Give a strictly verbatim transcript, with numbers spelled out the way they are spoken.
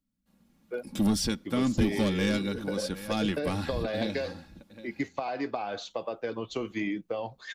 Que você tampe o colega, que você fale baixo. Colega, e que fale baixo, para bater não te ouvir. Então,